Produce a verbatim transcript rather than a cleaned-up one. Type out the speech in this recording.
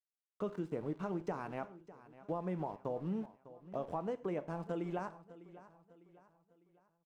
ก็คือเสียงวิพากษ์วิจารณ์นะครับว่าไม่เหมาะสมความได้เปรียบทางสรีระ